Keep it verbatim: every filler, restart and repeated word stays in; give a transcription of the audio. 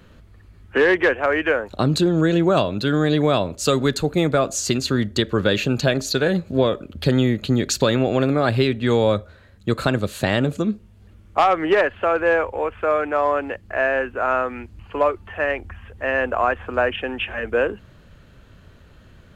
Very good. How are you doing? I'm doing really well. I'm doing really well. So we're talking about sensory deprivation tags today. What can you can you explain what one of them are? I heard you're you're kind of a fan of them. Um, yeah. So they're also known as um, float tanks and isolation chambers.